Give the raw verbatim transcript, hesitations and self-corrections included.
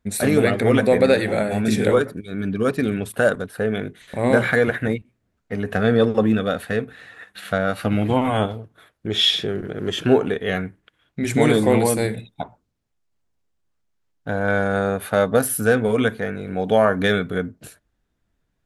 ايوه، ما مستقبليا انا كمان بقول لك الموضوع بدأ يعني ما ما يبقى من ينتشر قوي. دلوقتي من دلوقتي للمستقبل، فاهم يعني. ده اه. الحاجه اللي احنا ايه، اللي تمام يلا بينا بقى، فاهم. ف- فالموضوع مش مش مقلق يعني. مش مش مقلق مقلق ان هو. خالص، ايوه. آه فبس زي ما بقول لك يعني الموضوع جامد بجد.